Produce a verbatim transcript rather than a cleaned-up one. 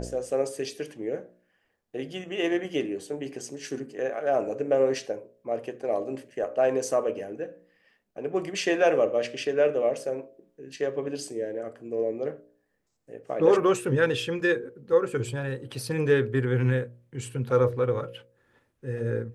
Mesela sana seçtirtmiyor. E, bir eve bir geliyorsun. Bir kısmı çürük. E, anladım ben o işten. Marketten aldım. Fiyat da aynı hesaba geldi. Hani bu gibi şeyler var. Başka şeyler de var. Sen e, şey yapabilirsin yani aklında olanları e, paylaş. Doğru dostum. Yani şimdi doğru söylüyorsun. Yani ikisinin de birbirine üstün tarafları var. Ee,